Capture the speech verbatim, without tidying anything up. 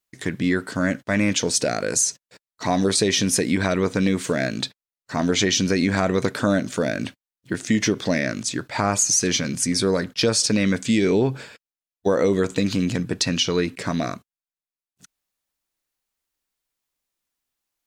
It could be your current financial status, conversations that you had with a new friend, conversations that you had with a current friend, your future plans, your past decisions. These are like just to name a few where overthinking can potentially come up.